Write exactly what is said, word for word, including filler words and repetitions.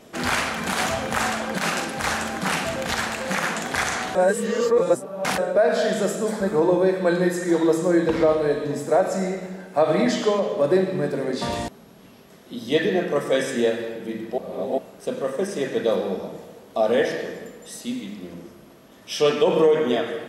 Перший заступник голови Хмельницької обласної державної адміністрації Гаврішко Вадим Дмитрович. Єдина професія від Бога – це професія педагога, а решту всі від нього. Що доброго дня!